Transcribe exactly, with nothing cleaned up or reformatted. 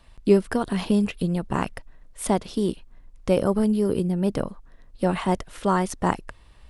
"You've got a hinge in your back," said he. "They open you in the middle. Your head flies back."